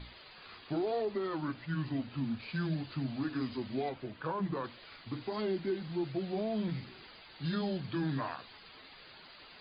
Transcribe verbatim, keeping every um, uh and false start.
For all their refusal to hew to rigors of lawful conduct, the Fire Daedra belong here. You do not.